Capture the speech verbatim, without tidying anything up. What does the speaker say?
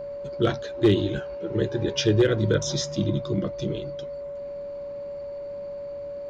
Black Gale permette di accedere a diversi stili di combattimento.